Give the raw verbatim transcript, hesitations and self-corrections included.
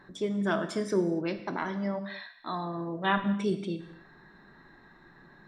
Chiên dở chiên xù với cả bao nhiêu, ờ, gam thịt thì